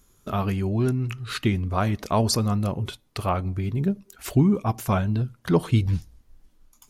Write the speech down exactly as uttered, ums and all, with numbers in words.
Areolen stehen weit auseinander und tragen wenige, früh abfallende Glochiden.